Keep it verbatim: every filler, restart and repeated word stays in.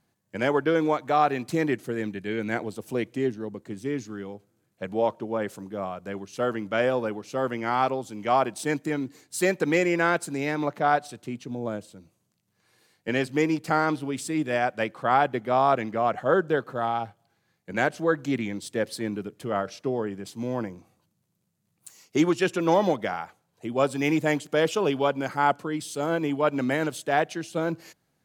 And they were doing what God intended for them to do, and that was afflict Israel, because Israel had walked away from God. They were serving Baal, they were serving idols, and God had sent them, sent the Midianites and the Amalekites to teach them a lesson. And as many times we see that, they cried to God, and God heard their cry, and that's where Gideon steps into the, to our story this morning. He was just a normal guy. He wasn't anything special. He wasn't a high priest's son. He wasn't a man of stature son.